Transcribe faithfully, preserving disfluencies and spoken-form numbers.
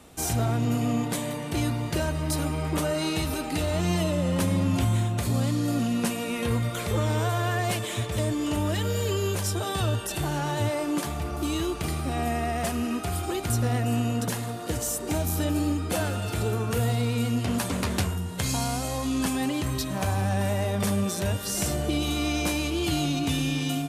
Son, you got to play the game. When you cry in winter time, you can pretend it's nothing but the rain. How many times I've seen